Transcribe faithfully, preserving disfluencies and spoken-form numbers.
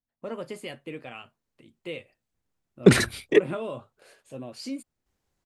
この子チェスやってるからって言って、あのこれを、その、申